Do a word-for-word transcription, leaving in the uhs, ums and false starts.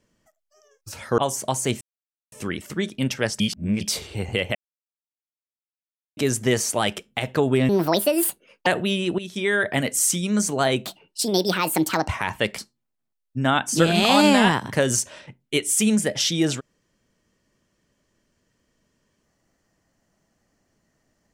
I'll, I'll say three. Three interesting is this, like, echoing voices that we, we hear, and it seems like she maybe has some telepathic, not certain yeah. on that, because it seems that she is